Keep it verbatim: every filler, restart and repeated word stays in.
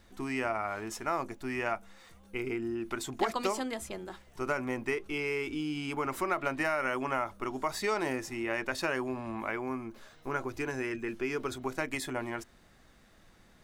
estudia del Senado, que estudia el presupuesto. La Comisión de Hacienda. Totalmente. Eh, y bueno, fueron a plantear algunas preocupaciones y a detallar algún, algún, algunas cuestiones del, del pedido presupuestal que hizo la universidad.